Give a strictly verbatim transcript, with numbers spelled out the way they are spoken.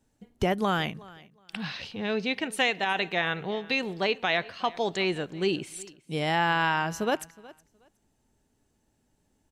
deadline. You know, you can say that again. We'll be late by a couple days at least. Yeah, so that's